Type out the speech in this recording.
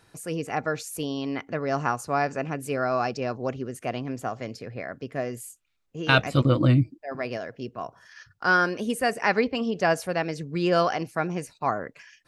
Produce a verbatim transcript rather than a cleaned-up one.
he's ever seen The Real Housewives and had zero idea of what he was getting himself into here, because he absolutely they're regular people. Um, he says everything he does for them is real and from his heart.